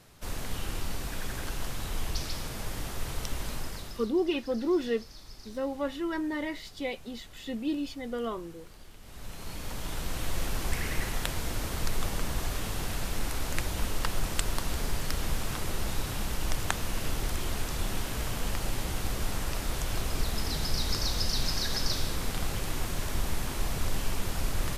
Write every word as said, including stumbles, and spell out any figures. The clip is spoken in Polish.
Po długiej podróży zauważyłem nareszcie, iż przybiliśmy do lądu.